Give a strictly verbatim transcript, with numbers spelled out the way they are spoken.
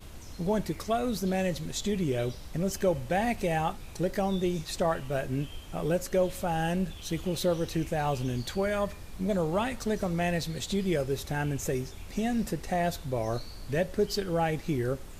We're going to close the Management Studio and let's go back out, click on the Start button. Uh, let's go find S Q L Server two thousand twelve. I'm going to right click on Management Studio this time and say Pin to Taskbar. That puts it right here.